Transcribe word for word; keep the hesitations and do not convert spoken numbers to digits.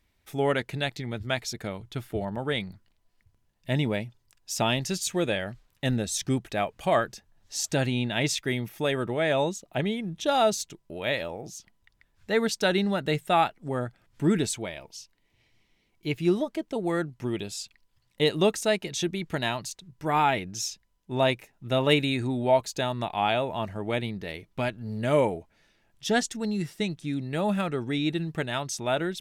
Florida connecting with Mexico to form a ring. Anyway, scientists were there in the scooped-out part, studying ice cream-flavored whales. I mean, just whales. They were studying what they thought were Brutus whales. If you look at the word Brutus, it looks like it should be pronounced brides, like the lady who walks down the aisle on her wedding day. But no. Just when you think you know how to read and pronounce letters,